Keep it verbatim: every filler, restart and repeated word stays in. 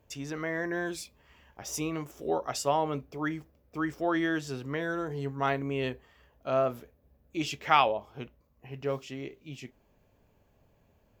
he's a Mariners. I seen him four. I saw him in three, three, four years as a Mariner. He reminded me of, of Ishikawa, Hidoshi Ishikawa.